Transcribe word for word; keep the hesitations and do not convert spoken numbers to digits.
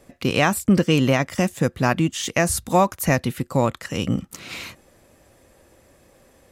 De ersten drie leerkräften für Plattdeutsch erst Sprachzertifikat kriegen.